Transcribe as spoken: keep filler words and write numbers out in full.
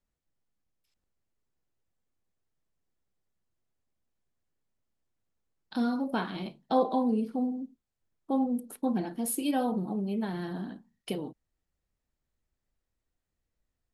Ờ, không phải ông ông ấy không không không phải là ca sĩ đâu, mà ông ấy là kiểu